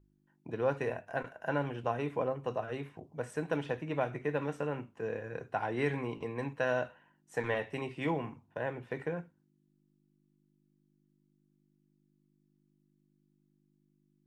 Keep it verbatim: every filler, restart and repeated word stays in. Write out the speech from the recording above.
دلوقتي انا انا مش ضعيف ولا انت ضعيف، بس انت مش هتيجي بعد كده مثلا ت- تعايرني ان انت سمعتني في يوم، فاهم الفكرة؟